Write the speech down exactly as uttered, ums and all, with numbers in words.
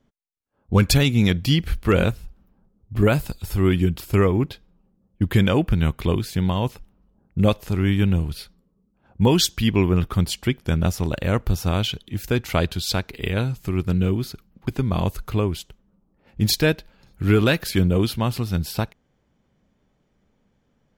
When taking a deep breath, breath through your throat, you can open or close your mouth, not through your nose. Most people will constrict their nasal air passage if they try to suck air through the nose with the mouth closed. Instead, relax your nose muscles and suck